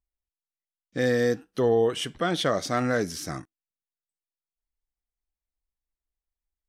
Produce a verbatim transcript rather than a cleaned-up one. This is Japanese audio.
えー、っと、出版社はサンライズさん。